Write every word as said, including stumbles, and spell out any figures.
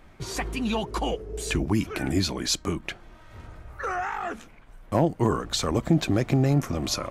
Dissecting your corpse. Too weak and easily spooked. All Uruks are looking to make a name for themselves.